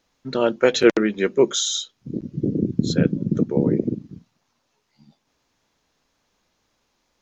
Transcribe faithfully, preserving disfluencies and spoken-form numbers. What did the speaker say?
“And I'd better read your books,” said the boy.